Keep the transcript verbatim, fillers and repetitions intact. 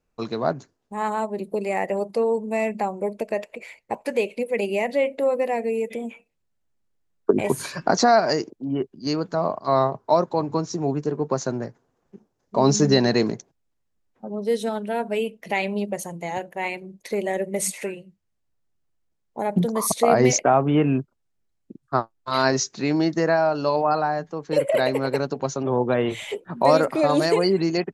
Call के बाद। हाँ हाँ बिल्कुल यार, वो तो मैं डाउनलोड तो करके अब तो देखनी पड़ेगी यार, रेड टू अगर आ गई है तो। बिल्कुल। ऐस अच्छा, ये ये बताओ, आ, और कौन कौन सी मूवी तेरे को पसंद है, कौन से हम्म, जेनरे में? अब मुझे जॉनरा वही क्राइम ही पसंद है यार, क्राइम थ्रिलर मिस्ट्री। और अब तो मिस्ट्री भाई में साहब ये, हाँ हाँ, स्ट्रीम ही तेरा लॉ वाला है तो फिर क्राइम वगैरह तो पसंद होगा ही। और हाँ, बिल्कुल। मैं वही रिलेट